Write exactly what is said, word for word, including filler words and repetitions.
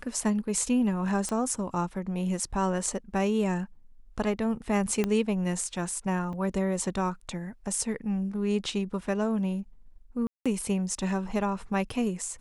of San Cristino has also offered me his palace at Bahia, but I don't fancy leaving this just now, where there is a doctor, a certain Luigi Buffaloni, who really seems to have hit off my case.